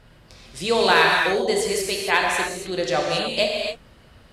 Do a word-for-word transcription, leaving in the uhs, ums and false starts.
Violar ou desrespeitar a sepultura de alguém é